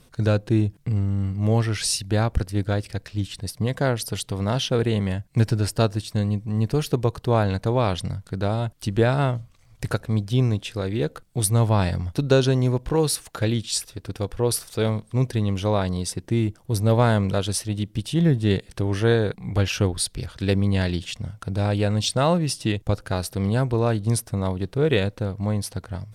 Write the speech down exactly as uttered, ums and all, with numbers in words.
когда ты м- можешь себя продвигать как личность. Мне кажется, что в наше время это достаточно не, не то чтобы актуально, это важно, когда тебя... ты как медийный человек узнаваем. Тут даже не вопрос в количестве, тут вопрос в твоем внутреннем желании. Если ты узнаваем даже среди пяти людей, это уже большой успех для меня лично. Когда я начинал вести подкаст, у меня была единственная аудитория, это мой Инстаграм.